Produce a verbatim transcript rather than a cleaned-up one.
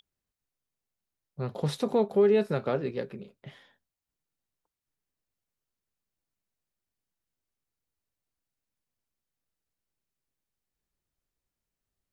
まあコストコを超えるやつなんかあるで、逆に。